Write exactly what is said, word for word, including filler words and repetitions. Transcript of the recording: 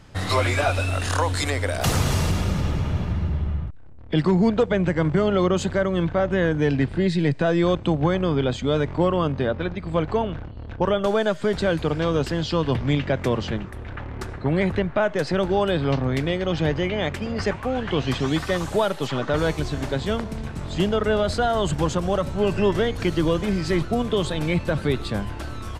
Actualidad rojinegra. El conjunto pentacampeón logró sacar un empate del difícil estadio Otto Bueno de la ciudad de Coro ante Atlético Falcón por la novena fecha del torneo de ascenso dos mil catorce. Con este empate a cero goles, los rojinegros ya llegan a quince puntos y se ubican cuartos en la tabla de clasificación, siendo rebasados por Zamora Fútbol Club B, que llegó a dieciséis puntos en esta fecha.